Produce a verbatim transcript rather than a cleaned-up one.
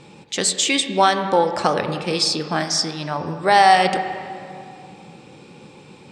Just choose one bold color. 你可以喜欢是 you know, red